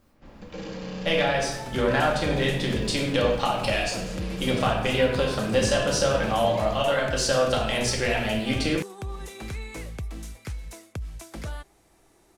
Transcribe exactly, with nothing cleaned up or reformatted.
Hey guys, you are now tuned in to the Too Dope Podcast. You can find video clips from this episode and all of our other episodes on Instagram and YouTube.